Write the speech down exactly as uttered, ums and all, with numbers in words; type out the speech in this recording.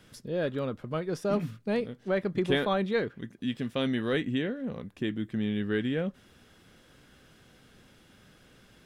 Yeah, do you want to promote yourself, Nate? Where can people Can't, find you? You can find me right here on K B O O Community Radio.